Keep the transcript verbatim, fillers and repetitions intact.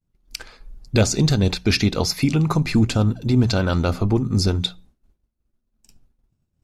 Das Internet besteht aus vielen Computern, die miteinander verbunden sind.